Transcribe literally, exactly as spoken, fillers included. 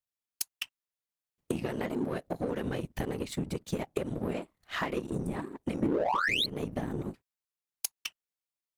igana rĩmwe ũhũre maita na gĩcunjĩ kĩa ĩmwe harĩ inya nĩ mĩrongo ĩrĩ na ithano.